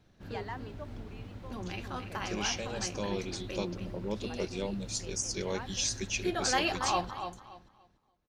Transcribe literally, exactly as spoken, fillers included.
หนูไม่เข้าใจว่าทำไม Решение มัน стало ถึงเป็น результатом เป็น работы, ที่ проделанной вследствие логической คือหนู череды ไล่อ событий. อก